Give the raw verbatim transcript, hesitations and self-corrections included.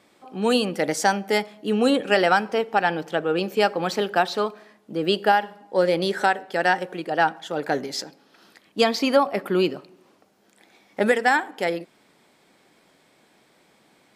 muy interesantes y muy relevantes para nuestra provincia, como es el caso de Vícar o de Níjar, que ahora explicará su alcaldesa. Y han sido excluidos. Es verdad que hay